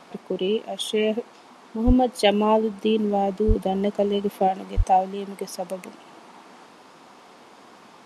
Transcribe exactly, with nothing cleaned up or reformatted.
ކުރީ އަށޭހް މުޙައްމަދު ޖަމާލުއްދީނު ވާދޫ ދަންނަކަލޭގެފާނުގެ ތަޢުލީމުގެ ސަބަބުން